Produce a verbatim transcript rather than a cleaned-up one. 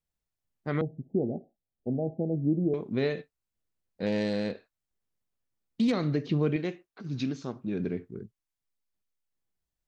Hemen tutuyorlar. Ondan sonra geliyor ve e, bir yandaki varile kılıcını saplıyor direkt böyle.